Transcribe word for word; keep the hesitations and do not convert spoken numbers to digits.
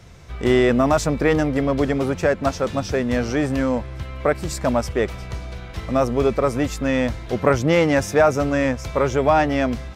И на нашем тренинге мы будем изучать наши отношения с жизнью в практическом аспекте. У нас будут различные упражнения, связанные с проживанием